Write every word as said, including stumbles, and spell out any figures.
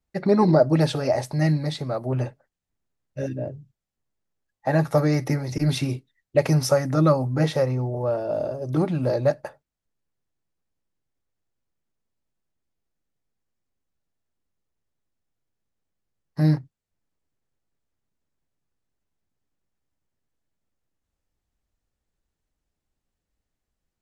حاجات منهم مقبولة شوية، أسنان ماشي مقبولة. آه، علاج طبيعي تم- تمشي. لكن صيدلة وبشري ودول لأ. مم.